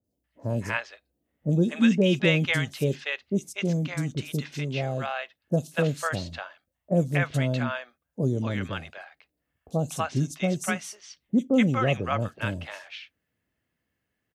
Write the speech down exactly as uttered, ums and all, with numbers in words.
Has, has it. And with, and with eBay, eBay Guaranteed Fit, it's guaranteed to fit your ride the first, the first time, time, every time, time or your, or money, your money back. back. Plus, Plus at these, these prices, prices you're burning, you're burning rubber, rubber, not cash.